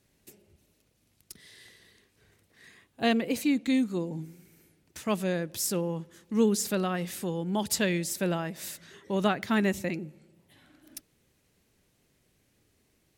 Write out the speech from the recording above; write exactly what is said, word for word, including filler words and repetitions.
Um, if you Google Proverbs or rules for life or mottos for life or that kind of thing,